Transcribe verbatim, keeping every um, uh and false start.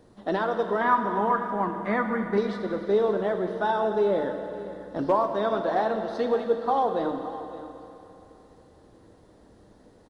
And out of the ground the Lord formed every beast of the field and every fowl of the air, and brought them unto Adam to see what he would call them.